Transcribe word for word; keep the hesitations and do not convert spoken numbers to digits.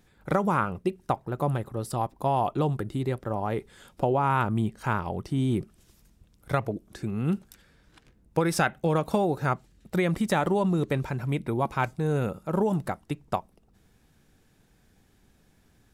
ระหว่าง TikTok แล้วก็ Microsoft ก็ล่มเป็นที่เรียบร้อยเพราะว่ามีข่าวที่ระบุถึงบริษัท Oracle ครับเตรียมที่จะร่วมมือเป็นพันธมิตรหรือว่าพาร์ทเนอร์ร่วมกับ TikTok